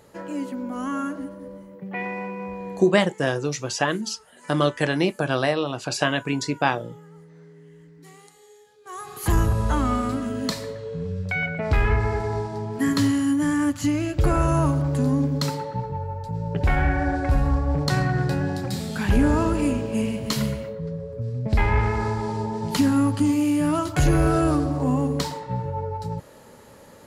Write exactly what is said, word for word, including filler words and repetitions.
Coberta a dos vessants amb el carener paral·lel a la façana principal.